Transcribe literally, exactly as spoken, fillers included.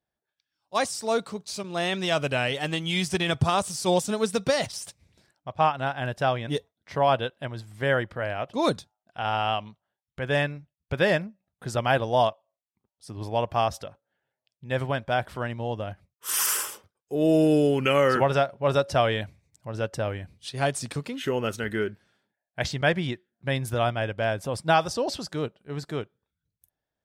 I slow cooked some lamb the other day and then used it in a pasta sauce, and it was the best. My partner, an Italian, yeah. tried it and was very proud. Good. Um, but then, but then, because I made a lot, so there was a lot of pasta. Never went back for any more though. Oh no! So what does that? What does that tell you? What does that tell you? She hates you cooking. Sure, that's no good. Actually, maybe it means that I made a bad sauce. No, nah, the sauce was good. It was good.